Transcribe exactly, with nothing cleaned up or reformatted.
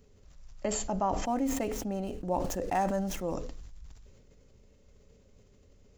It's about forty-six minutes walk to Evans Road.